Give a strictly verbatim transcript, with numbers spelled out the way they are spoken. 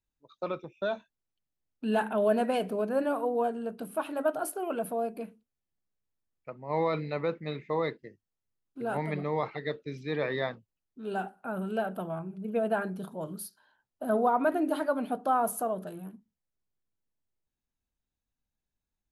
مختار تفاح. لا، هو نبات. هو ده هو التفاح نبات اصلا ولا فواكه؟ طب ما هو النبات من الفواكه. لا المهم ان طبعا. هو حاجة بتزرع يعني. لا آه، لا طبعا، دي بعيدة عندي خالص. هو عامة دي حاجة بنحطها على السلطة يعني.